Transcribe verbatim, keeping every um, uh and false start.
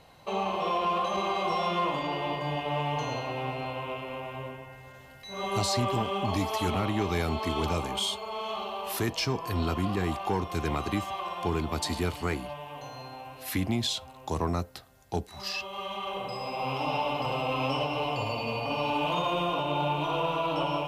Ha sido Diccionario de Antigüedades, fecho en la Villa y Corte de Madrid por el Bachiller Rey. Finis Coronat Opus.